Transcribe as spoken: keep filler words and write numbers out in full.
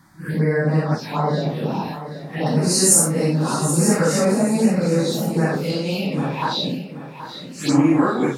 career, and I worked hard after that. And it was just something, um, it was never a choice I made, but it was something that was in me and my passion. And we work with